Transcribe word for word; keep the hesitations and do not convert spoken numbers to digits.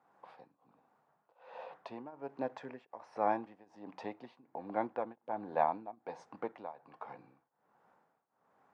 finden. Thema wird natürlich auch sein, wie wir Sie im täglichen Umgang damit beim Lernen am besten begleiten können.